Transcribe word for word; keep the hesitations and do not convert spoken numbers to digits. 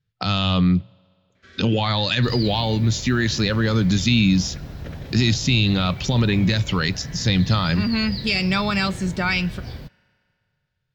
Um, while every, while mysteriously every other disease is seeing uh, plummeting death rates at the same time. Mm-hmm. Yeah, no one else is dying from